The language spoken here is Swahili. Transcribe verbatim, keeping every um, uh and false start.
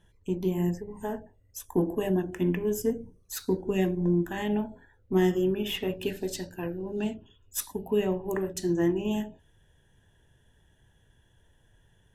Idi ya Adhuha, sikukuu ya Mapinduzi, sikukuu ya Muungano, maadhimisho ya kifo cha Karume, sikukuu ya uhuru wa Tanzania,